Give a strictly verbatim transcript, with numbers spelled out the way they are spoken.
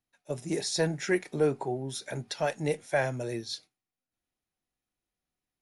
Of the eccentric locals and tight-knit families.